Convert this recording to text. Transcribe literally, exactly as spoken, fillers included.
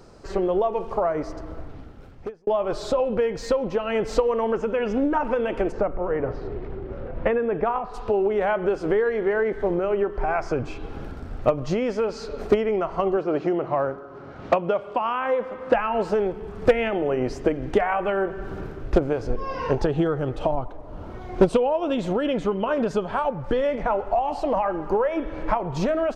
from the love of Christ. His love is so big, so giant, so enormous that there's nothing that can separate us. And in the gospel, we have this very, very familiar passage of Jesus feeding the hungers of the human heart, of the five thousand families that gathered to visit and to hear him talk. And so all of these readings remind us of how big, how awesome, how great, how generous